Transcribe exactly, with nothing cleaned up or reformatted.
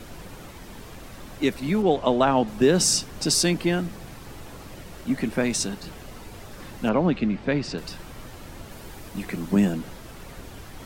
If you will allow this to sink in, you can face it. Not only can you face it, you can win.